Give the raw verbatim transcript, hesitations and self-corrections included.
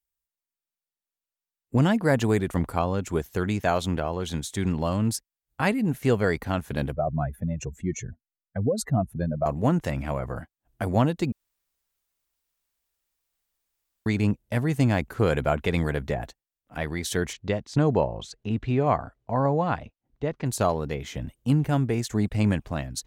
When I graduated from college with thirty thousand dollars in student loans, I didn't feel very confident about my financial future. I was confident about one thing, however. I wanted to reading everything I could about getting rid of debt. I researched debt snowballs, A P R, R O I, debt consolidation, income-based repayment plans,